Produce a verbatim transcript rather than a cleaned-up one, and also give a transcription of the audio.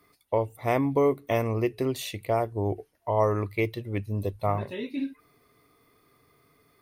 of Hamburg and Little Chicago are located within the town.